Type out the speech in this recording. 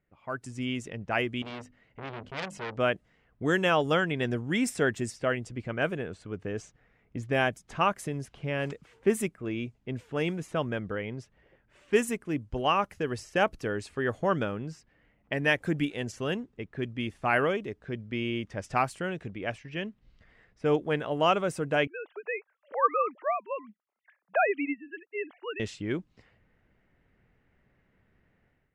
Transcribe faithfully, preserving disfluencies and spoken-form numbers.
heart disease and diabetes and even cancer. But we're now learning, and the research is starting to become evident with this, is that toxins can physically inflame the cell membranes, physically block the receptors for your hormones, and that could be insulin, it could be thyroid, it could be testosterone, it could be estrogen. So when a lot of us are diagnosed with a hormone problem, diabetes is an insulin issue,